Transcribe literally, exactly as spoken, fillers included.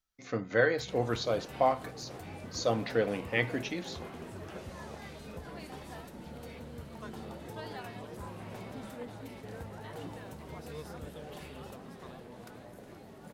from various oversized pockets, some trailing handkerchiefs,